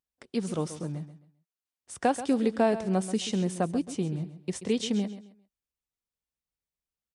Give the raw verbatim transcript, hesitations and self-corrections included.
и взрослыми. Сказки увлекают в насыщенной событиями и встречами